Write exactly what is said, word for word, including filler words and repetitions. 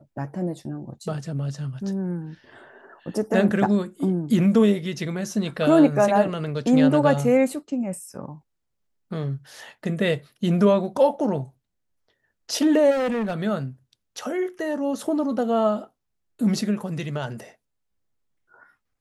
나타내 주는 거지. 맞아, 맞아, 맞아. 음. 어쨌든 난 그리고 나, 음. 인도 얘기 지금 했으니까 그러니까 생각나는 것 중에 인도가 하나가 제일 쇼킹했어. 음, 근데 인도하고 거꾸로 칠레를 가면 절대로 손으로다가 음식을 건드리면 안 돼.